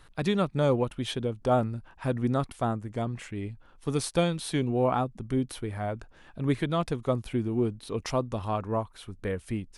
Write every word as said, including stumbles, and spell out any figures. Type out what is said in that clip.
I do not know what we should have done had we not found the gum tree, for the stones soon wore out the boots we had, and we could not have gone through the woods or trod the hard rocks with bare feet.